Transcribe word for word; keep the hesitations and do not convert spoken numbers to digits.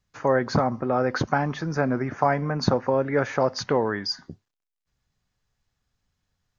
For example, are expansions and refinements of earlier short stories.